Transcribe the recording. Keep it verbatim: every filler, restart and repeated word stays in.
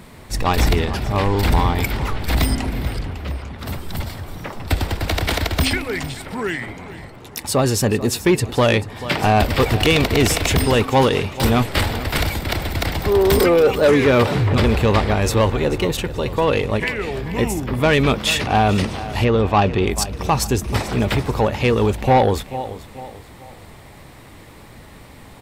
This guy's here. Oh my. Killing spree. So as I said, it, it's free to play, uh, but the game is triple A quality, you know? Uh, there we go. I'm not going to kill that guy as well, but yeah, the game's triple A quality. Like, it's very much um, Halo vibe. It's classed as, you know, people call it Halo with portals.